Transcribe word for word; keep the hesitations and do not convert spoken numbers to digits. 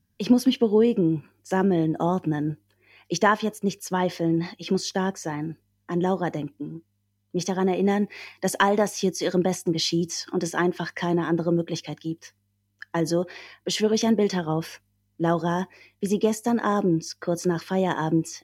Ich muss mich beruhigen, sammeln, ordnen. Ich darf jetzt nicht zweifeln, ich muss stark sein, an Laura denken. Mich daran erinnern, dass all das hier zu ihrem Besten geschieht und es einfach keine andere Möglichkeit gibt. Also beschwöre ich ein Bild herauf. Laura, wie sie gestern Abend, kurz nach Feierabend,